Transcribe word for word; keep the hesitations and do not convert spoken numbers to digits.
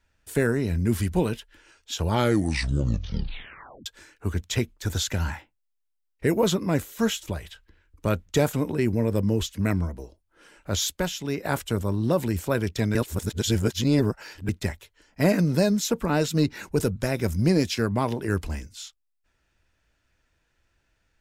Fairy and Newfie Bullet, so I was one of those who could take to the sky. It wasn't my first flight, but definitely one of the most memorable, especially after the lovely flight attendant for the deck, and then surprised me with a bag of miniature model airplanes.